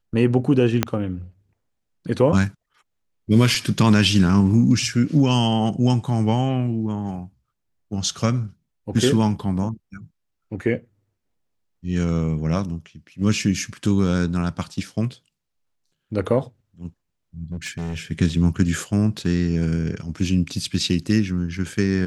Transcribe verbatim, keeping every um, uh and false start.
mais beaucoup d'agile quand même. Et Ouais. toi? Mais moi, je suis tout le temps en agile, hein, ou, ou je suis ou en, ou en Kanban ou en, ou en Scrum, plus Ok, souvent en Kanban. ok, Et euh, voilà, donc, et puis moi, je suis, je suis plutôt euh, dans la partie front. d'accord. Donc, donc je fais, je fais quasiment que du front. Et euh, en plus, j'ai une petite spécialité. Je, je fais